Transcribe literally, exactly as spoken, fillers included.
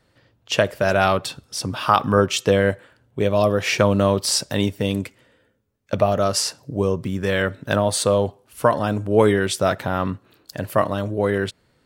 check that out. Some hot merch there. We have all of our show notes. Anything about us will be there. And also frontline warriors dot com and Frontline Warriors.